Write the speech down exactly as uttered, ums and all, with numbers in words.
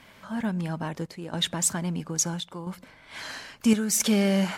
ها را می آورد و توی آشپزخانه می گذاشت. گفت دیروز که